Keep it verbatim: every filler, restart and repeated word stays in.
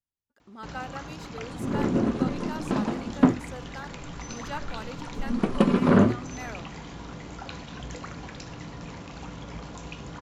म्हाका रमेश वेळुस्कार हो कविता सादरीकरण सर्तांत म्हज्या कॉलेजींतल्यान पयलें इनाम मेळ्ळो.